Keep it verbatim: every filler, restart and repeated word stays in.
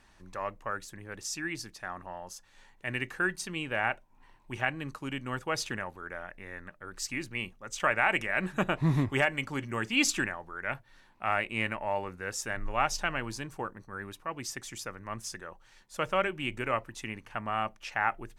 dog parks, when you had a series of town halls. And it occurred to me that we hadn't included Northwestern Alberta in, or excuse me, let's try that again. We hadn't included Northeastern Alberta uh, in all of this. And the last time I was in Fort McMurray was probably six or seven months ago. So I thought it would be a good opportunity to come up, chat with